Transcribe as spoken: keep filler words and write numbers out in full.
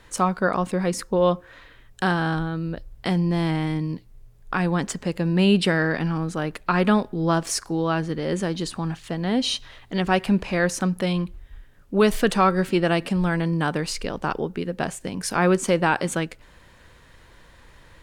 soccer all through high school. Um, and then I went to pick a major and I was like, I don't love school as it is. I just want to finish. And if I compare something with photography that I can learn another skill, that will be the best thing. So I would say that is like